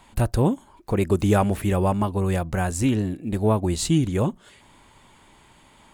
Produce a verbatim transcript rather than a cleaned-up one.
Tato kuri ngũthi ya mũbira wa magũrũ ya Brazil nĩ gwa gwĩcirio